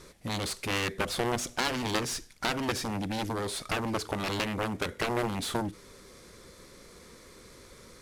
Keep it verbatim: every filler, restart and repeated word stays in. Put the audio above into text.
en los que personas hábiles, hábiles individuos, hábiles con la lengua, intercambian insultos